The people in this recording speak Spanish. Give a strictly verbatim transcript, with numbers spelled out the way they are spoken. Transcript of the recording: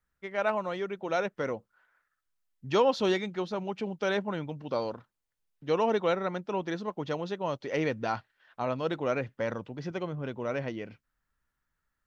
qué carajo no hay auriculares, pero yo soy alguien que usa mucho un teléfono y un computador. Yo los auriculares realmente los utilizo para escuchar música cuando estoy. Ay, verdad. Hablando de auriculares, perro. ¿Tú qué hiciste con mis auriculares ayer?